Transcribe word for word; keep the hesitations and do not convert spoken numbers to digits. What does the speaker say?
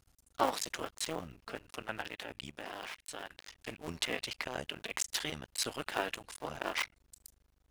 Auch Situationen können von einer Lethargie beherrscht sein, wenn Untätigkeit und extreme Zurückhaltung vorherrschen.